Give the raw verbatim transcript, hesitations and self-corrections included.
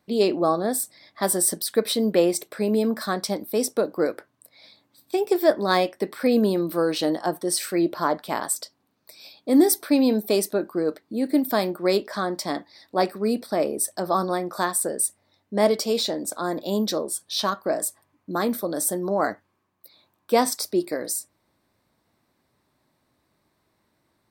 eighty-eight Wellness has a subscription-based premium content Facebook group. Think of it like the premium version of this free podcast. In this premium Facebook group, you can find great content like replays of online classes, meditations on angels, chakras, mindfulness, and more, guest speakers,